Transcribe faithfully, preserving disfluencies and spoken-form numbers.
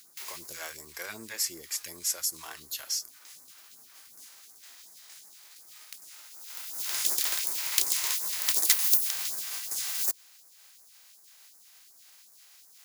contraen grandes y extensas manchas.